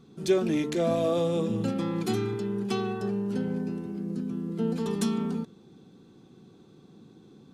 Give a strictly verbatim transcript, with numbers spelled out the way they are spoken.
Donegal.